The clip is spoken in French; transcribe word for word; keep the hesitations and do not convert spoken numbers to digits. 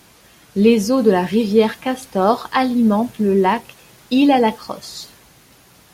Les eaux de la rivière Castor alimentent le lac Île-à-la-Crosse.